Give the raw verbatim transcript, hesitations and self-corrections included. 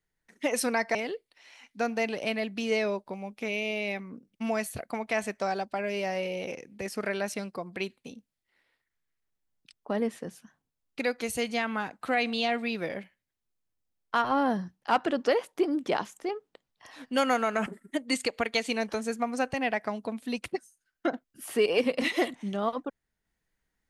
Es una él, donde el- en el video como que mm, muestra, como que hace toda la parodia de, de su relación con Britney. ¿Cuál es esa? Creo que se llama Cry Me a River. Ah, ah, pero tú eres Team Justin. No, no, no, no. Dizque porque si no, entonces vamos a tener acá un conflicto. Sí, no,